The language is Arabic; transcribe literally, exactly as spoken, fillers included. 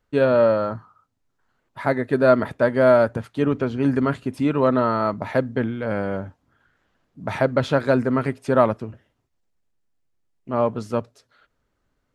هي حاجة كده محتاجة تفكير وتشغيل دماغ كتير، وأنا بحب ال بحب أشغل دماغي كتير على طول. اه، بالظبط.